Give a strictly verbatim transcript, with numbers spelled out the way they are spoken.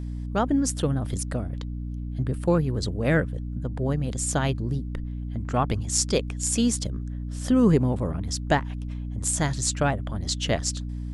Robin was thrown off his guard, and before he was aware of it, the boy made a side leap, and dropping his stick, seized him, threw him over on his back, and sat astride upon his chest.